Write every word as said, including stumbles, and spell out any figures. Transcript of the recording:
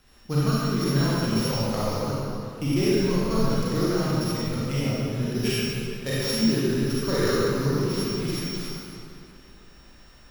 When Mercury announced himself, however, he gave him a present to go down his kingdom and, in addition, acceded to his prayer for religious peace.